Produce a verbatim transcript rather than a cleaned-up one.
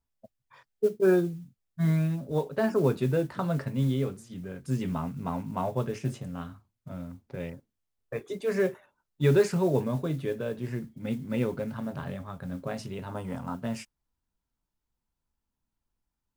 就是，嗯，我，但是我觉得他们肯定也有自己的自己忙忙忙活的事情啦。嗯，对，对，这就是有的时候我们会觉得就是没没有跟他们打电话，可能关系离他们远了，但是。